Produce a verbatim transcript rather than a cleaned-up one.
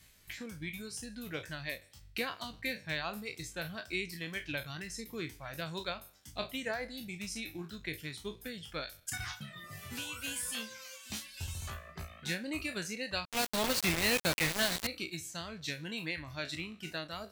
Sexual video से दूर रखना है। क्या आपके ख्याल में इस तरह एज लिमिट लगाने से कोई फायदा होगा? अपनी राय दें बीबीसी उर्दू के फेसबुक पेज पर। बीबीसी जर्मनी के वजीर दाखिला थॉमस डी मेयर का कहना है कि इस साल जर्मनी में महाजरीन की तादाद